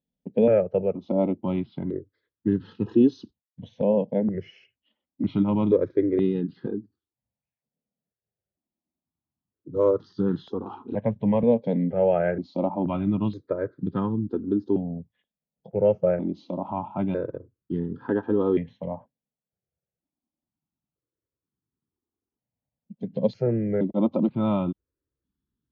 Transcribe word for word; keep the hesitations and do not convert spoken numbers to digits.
وكده يعتبر سعر كويس يعني، مش رخيص، بس اه فاهم، مش مش اللي هو برضه ألفين جنيه يعني، فاهم. اه تستاهل الصراحة. أنا أكلته مرة كان روعة يعني الصراحة، وبعدين الرز بتاعت بتاعهم تتبيلته خرافة يعني الصراحة، حاجة يعني حاجة حلوة أوي الصراحة. كنت أصلا جربت قبل كده